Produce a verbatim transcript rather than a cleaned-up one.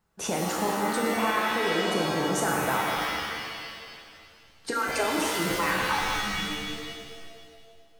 填充，就是它会有一点影响到，就整体还好。